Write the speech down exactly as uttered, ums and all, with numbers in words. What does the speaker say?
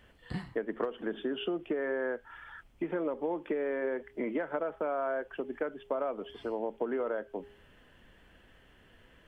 για την πρόσκλησή σου και ήθελα να πω και για χαρά στα εξωτικά της παράδοσης. Έχω πολύ ωραία εκπομπή.